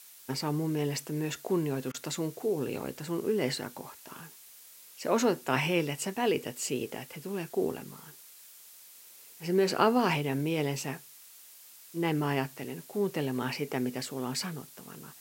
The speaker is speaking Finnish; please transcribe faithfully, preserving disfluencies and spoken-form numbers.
Se on mun mielestä myös kunnioitusta sun kuulijoita, sun yleisöä kohtaan. Se osoittaa heille, että sä välität siitä, että he tulee kuulemaan. Ja se myös avaa heidän mielensä, näin mä ajattelen, kuuntelemaan sitä, mitä sulla on sanottavana.